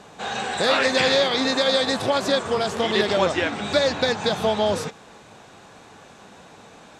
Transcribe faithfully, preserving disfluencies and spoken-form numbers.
Et il est derrière, il est derrière, il est troisième pour l'instant. Il est troisième. Belle, belle performance.